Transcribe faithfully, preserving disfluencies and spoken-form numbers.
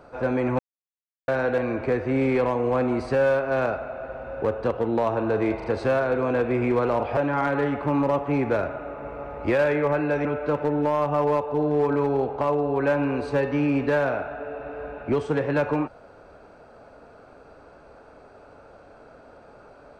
منهم رجالا كثيرا ونساء واتقوا الله الذي تساءلون به والأرحام عليكم رقيبا يا أيها الذين اتقوا الله وقولوا قولا سديدا يصلح لكم